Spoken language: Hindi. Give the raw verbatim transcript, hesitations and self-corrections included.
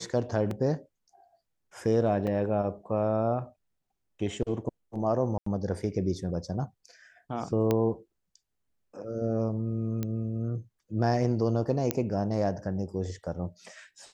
कर थर्ड पे, फिर आ जाएगा आपका किशोर कुमार और मोहम्मद रफी के बीच में बचा ना। हाँ सो मैं इन दोनों के ना एक एक गाने याद करने की कोशिश कर रहा हूँ।